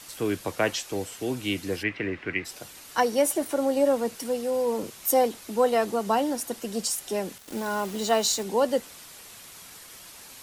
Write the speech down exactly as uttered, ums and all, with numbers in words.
и по качеству услуги и для жителей и туристов. А если формулировать твою цель более глобально, стратегически на ближайшие годы,